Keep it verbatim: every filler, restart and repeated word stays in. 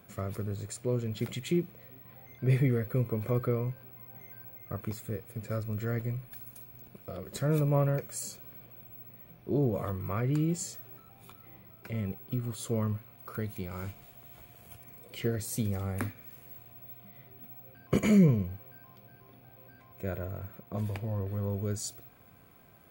Five Brothers Explosion, Cheep Cheep Cheep, Baby Raccoon from Poco, Harpy's Fit, Phantasmal Dragon, uh, Return of the Monarchs, ooh, Armides, and Evil Swarm, Krakion, Curacion. Got a uh, Umbahora, Will-O-Wisp,